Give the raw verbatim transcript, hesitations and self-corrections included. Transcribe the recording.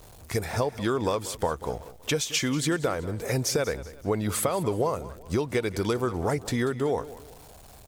can help your love sparkle. Just choose your diamond and setting. When you've found the one, you'll get it delivered right to your door.